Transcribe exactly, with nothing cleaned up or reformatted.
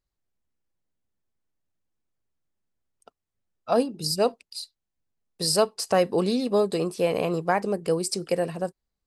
اي بالظبط. بالظبط. طيب قولي لي برضه انت يعني يعني بعد ما اتجوزتي وكده لحد